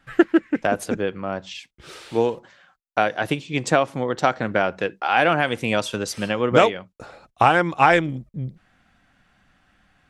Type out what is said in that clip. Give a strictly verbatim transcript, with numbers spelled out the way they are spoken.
That's a bit much. Well, uh, I think you can tell from what we're talking about that I don't have anything else for this minute. What about nope. you? I'm I'm